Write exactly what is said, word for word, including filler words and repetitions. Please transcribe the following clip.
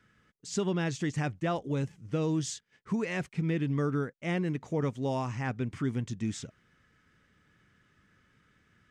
civil magistrates have dealt with those who have committed murder and in the court of law have been proven to do so.